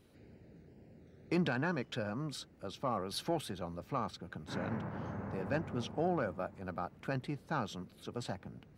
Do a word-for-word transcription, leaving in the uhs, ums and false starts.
In dynamic terms, as far as forces on the flask are concerned, the event was all over in about twenty thousandths of a second.